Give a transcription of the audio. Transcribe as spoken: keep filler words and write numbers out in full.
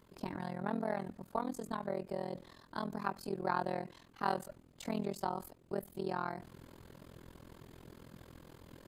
can't really remember and the performance is not very good, um, perhaps you'd rather have trained yourself with V R